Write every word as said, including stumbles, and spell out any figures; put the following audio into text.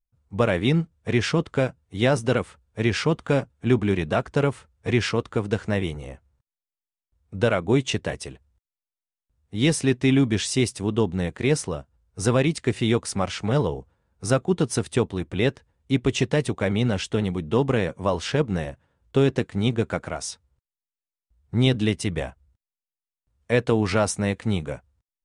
Боровин, решетка, Яздоров, решетка, люблю редакторов, решетка вдохновения. Дорогой читатель, если ты любишь сесть в удобное кресло, заварить кофеек с маршмеллоу, закутаться в теплый плед и почитать у камина что-нибудь доброе, волшебное, то эта книга как раз не для тебя. Это ужасная книга.